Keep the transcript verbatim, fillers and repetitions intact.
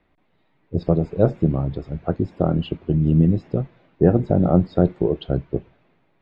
Es war das erste Mal, dass ein pakistanischer Premierminister während seiner Amtszeit verurteilt wird.